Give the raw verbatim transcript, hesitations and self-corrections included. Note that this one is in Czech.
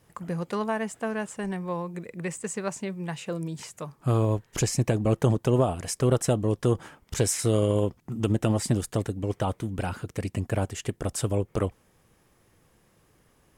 Jakoby hotelová restaurace, nebo kde, kde jste si vlastně našel místo? Uh, přesně tak, byla to hotelová restaurace a bylo to přes, uh, kdo mi tam vlastně dostal, tak byl tátův brácha, který tenkrát ještě pracoval pro